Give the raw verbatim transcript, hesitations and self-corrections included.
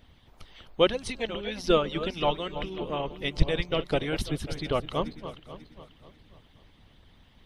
What else you can do is uh, you can log on to uh, engineering dot careers three sixty dot com.